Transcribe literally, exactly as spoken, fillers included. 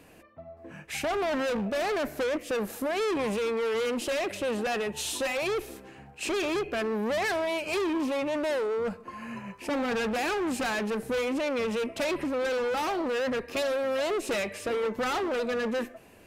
Some of the benefits of freezing your insects is that it's safe, cheap, and very easy to do. Some of the downsides of freezing is it takes a little longer to kill your insects, so you're probably going to just